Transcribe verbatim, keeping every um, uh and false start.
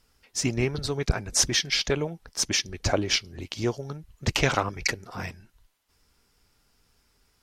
Sie nehmen somit eine Zwischenstellung zwischen metallischen Legierungen und Keramiken ein.